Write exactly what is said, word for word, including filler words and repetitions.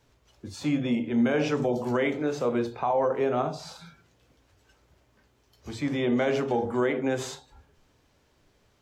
You see the immeasurable greatness of His power in us. We see the immeasurable greatness